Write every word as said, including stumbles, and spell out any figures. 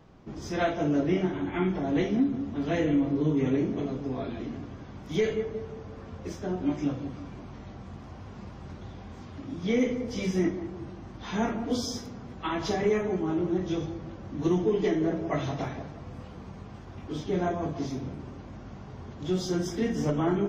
सिरातल्लज़ीना अनअमता अलैहिम गैरिल मग़ज़ूबि अलैहिम वलद्दाल्लीन। ये इसका मतलब है। ये चीजें हर उस आचार्य को मालूम है जो गुरुकुल के अंदर पढ़ाता है, उसके अलावा और किसी को। जो संस्कृत जबान